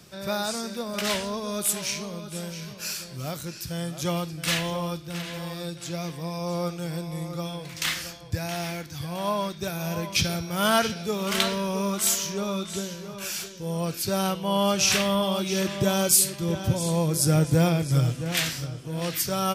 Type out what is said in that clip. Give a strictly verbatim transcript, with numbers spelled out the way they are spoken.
فردا راست شده وقت جان دادن جوان نگاه دردها در کمر درست شده با تماشای دست و پا زدن با